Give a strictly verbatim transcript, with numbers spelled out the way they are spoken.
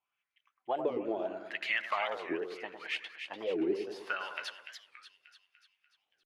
One by one, the campfires were extinguished, and the oasis fell as